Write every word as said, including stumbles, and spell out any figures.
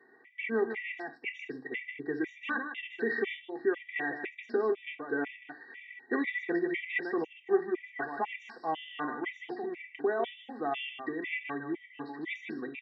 because it's not official Purocast episode, but uh, here we're going to give you a nice little review of my thoughts on WrestleKingdom twelve. Uh, Damon, you know, you most recently